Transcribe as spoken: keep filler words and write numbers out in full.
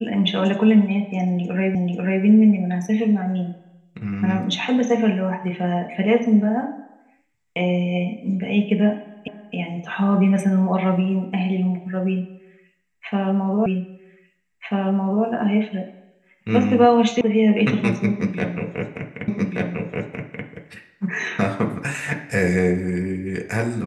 لا مش هقول لكل الناس، يعني القريبين القريبين مني، ما انا هسافر مع مين؟ انا مم. مش هحب اسافر لوحدي، ف... فلازم بقى آه نبقى ايه كده، يعني صحابي مثلا المقربين، اهلي المقربين. فالموضوع فالموضوع لا هيفرق. بس بقى مم. واشتري فيها بقية المصروف ونتجوز. آه، هل